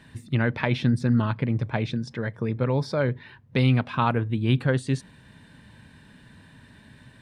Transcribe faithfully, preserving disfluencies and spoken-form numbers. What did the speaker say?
you know, patients and marketing to patients directly, but also being a part of the ecosystem.